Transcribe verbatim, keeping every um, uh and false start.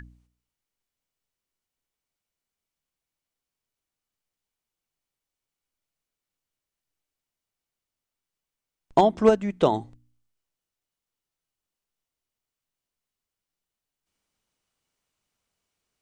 Emploi du temps.